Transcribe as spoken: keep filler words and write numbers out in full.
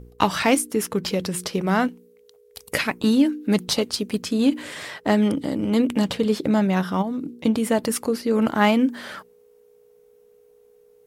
auch heiß diskutiertes Thema. K I mit ChatGPT ähm, nimmt natürlich immer mehr Raum in dieser Diskussion ein.